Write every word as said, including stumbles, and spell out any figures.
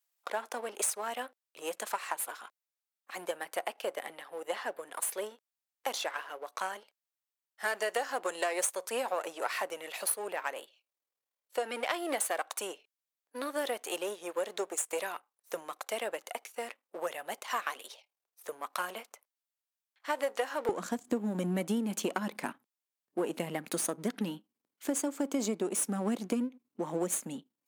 راطوا الإسوارة ليتفحصها. عندما تأكد أنه ذهب أصلي أرجعها وقال: هذا ذهب لا يستطيع أي أحد الحصول عليه، فمن أين سرقتيه؟ نظرت إليه ورد بازدراء، ثم اقتربت أكثر ورمتها عليه، ثم قالت: هذا الذهب أخذته من مدينة آركا، وإذا لم تصدقني فسوف تجد اسم ورد وهو اسمي،